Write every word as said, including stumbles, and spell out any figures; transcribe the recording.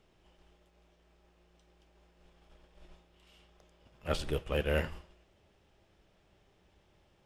That's a good play there.